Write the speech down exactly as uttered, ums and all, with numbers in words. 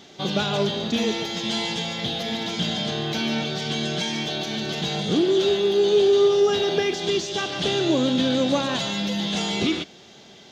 About it. Ooh, and it makes me stop and wonder why.